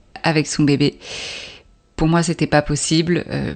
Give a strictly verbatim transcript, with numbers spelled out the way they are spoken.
avec son bébé. Pour moi, c'était pas possible. Euh,